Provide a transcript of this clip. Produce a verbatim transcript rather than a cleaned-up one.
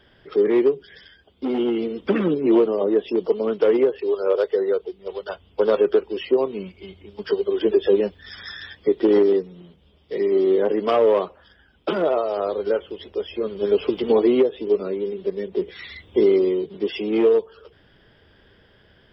febrero, y, y bueno, había sido por noventa días, y bueno, la verdad que había tenido buena buena repercusión, y, y, y muchos contribuyentes se habían este, eh, arrimado a, a arreglar su situación en los últimos días, y bueno, ahí el intendente eh, decidió